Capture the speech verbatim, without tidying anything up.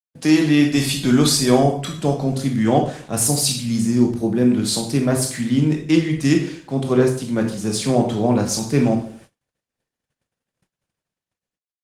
les défis de l'océan tout en contribuant à sensibiliser aux problèmes de santé masculine et lutter contre la stigmatisation entourant la santé mentale.